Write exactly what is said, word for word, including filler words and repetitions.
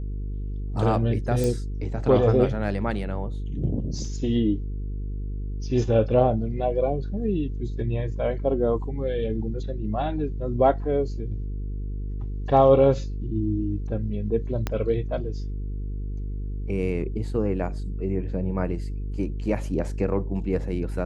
Ah, estás, estás trabajando allá en Alemania, ¿no vos? Sí, sí, estaba trabajando en una granja y pues tenía, estaba encargado como de algunos animales, unas vacas, eh, cabras y también de plantar vegetales. Eh, eso de las de los animales, ¿qué, qué hacías? ¿Qué rol cumplías ahí? O sea,